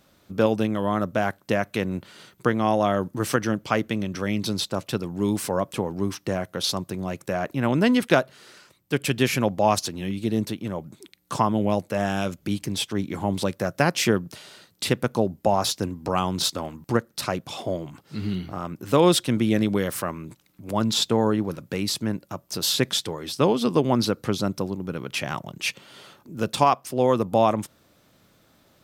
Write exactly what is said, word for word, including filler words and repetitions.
building or on a back deck and bring all our refrigerant piping and drains and stuff to the roof or up to a roof deck or something like that. You know, and then you've got the traditional Boston. You know, you get into, you know, Commonwealth Avenue, Beacon Street, your homes like that. That's your typical Boston brownstone brick-type home. Mm-hmm. Um, those can be anywhere from one story with a basement up to six stories. Those are the ones that present a little bit of a challenge. The top floor, the bottom